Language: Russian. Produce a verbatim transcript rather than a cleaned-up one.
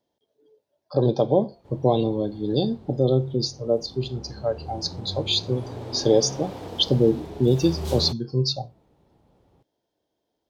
Кроме того, Папуа-Новая Гвинея продолжает предоставлять Южно-Тихоокеанскому сообществу средства, чтобы метить особи тунца.